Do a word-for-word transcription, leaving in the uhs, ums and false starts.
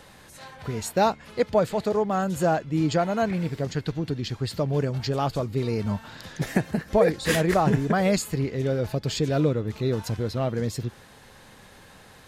questa, e poi fotoromanza di Gianna Nannini, perché a un certo punto dice questo amore è un gelato al veleno. Poi sono arrivati i maestri e li ho fatto scegliere a loro, perché io non sapevo, se no avrei messo tutti.